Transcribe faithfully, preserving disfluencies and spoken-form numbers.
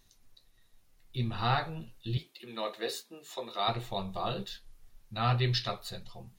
Im Hagen liegt im Nordwesten von Radevormwald nahe dem Stadtzentrum.